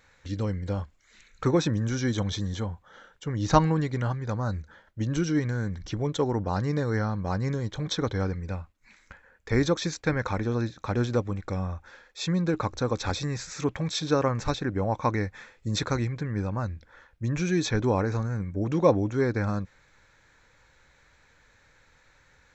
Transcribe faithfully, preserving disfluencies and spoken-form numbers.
리더입니다. 그것이 민주주의 정신이죠. 좀 이상론이기는 합니다만 민주주의는 기본적으로 만인에 의한 만인의 통치가 돼야 됩니다. 대의적 시스템에 가려지, 가려지다 보니까 시민들 각자가 자신이 스스로 통치자라는 사실을 명확하게 인식하기 힘듭니다만 민주주의 제도 아래서는 모두가 모두에 대한